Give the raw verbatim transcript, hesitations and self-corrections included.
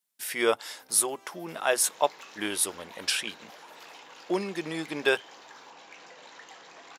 für So-tun-als-ob-Lösungen entschieden. Ungenügende